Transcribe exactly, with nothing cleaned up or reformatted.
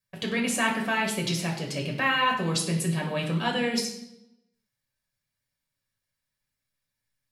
have to bring a sacrifice. They just have to take a bath or spend some time away from others.